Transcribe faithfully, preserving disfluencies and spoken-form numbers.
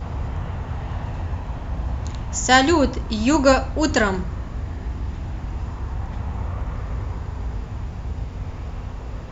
салют юго утром